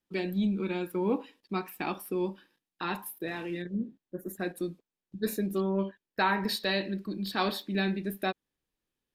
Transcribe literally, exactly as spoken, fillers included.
Berlin oder so. Du magst ja auch so Arztserien. Das ist halt so ein bisschen so dargestellt mit guten Schauspielern, wie das da